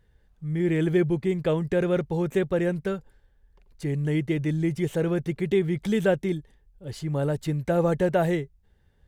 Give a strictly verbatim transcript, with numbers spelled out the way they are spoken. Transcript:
मी railway booking काउंटरवर पोहोचेपर्यंत चेन्नई ते दिल्लीची सर्व तिकिटे विकली जातील अशी मला चिंता वाटत आहे.